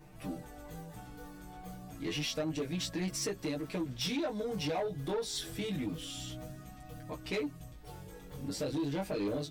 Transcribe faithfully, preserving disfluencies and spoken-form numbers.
E a gente está no dia vinte e três de setembro, que é o Dia Mundial dos Filhos. Ok? Nos Estados Unidos, eu já falei,